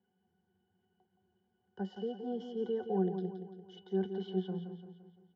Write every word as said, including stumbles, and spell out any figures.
последняя серия ольги четвертый сезон